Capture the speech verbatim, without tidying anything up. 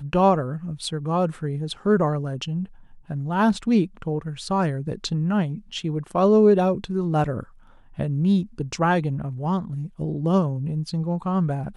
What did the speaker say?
The daughter of Sir Godfrey has heard our legend, and last week told her sire that tonight she would follow it out to the letter, and meet the dragon of Wantley alone in single combat.